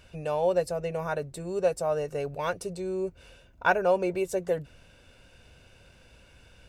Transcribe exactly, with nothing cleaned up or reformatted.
know, that's all they know how to do, that's all that they want to do. I don't know, maybe it's like they're